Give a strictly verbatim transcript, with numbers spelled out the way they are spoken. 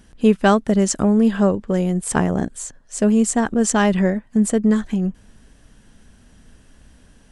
He felt that his only hope lay in silence, so he sat beside her and said nothing.